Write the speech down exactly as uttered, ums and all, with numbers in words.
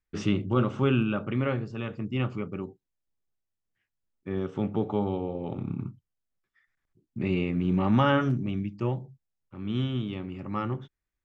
Sí, bueno, fue la primera vez que salí a Argentina, fui a Perú. Eh, fue un poco, mm, eh, mi mamá me invitó a mí y a mis hermanos.